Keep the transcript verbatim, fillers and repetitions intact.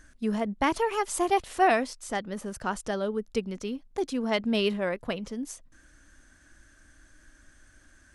"You had better have said at first," said Missus Costello with dignity, "that you had made her acquaintance."